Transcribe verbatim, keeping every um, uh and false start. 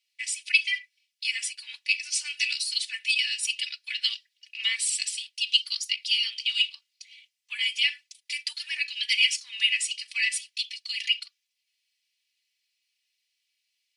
así frita. Y es así como que esos son de los dos platillos así que me acuerdo más así típicos de aquí de donde yo vivo. Por allá, ¿qué tú qué me recomendarías comer así que fuera así típico y rico?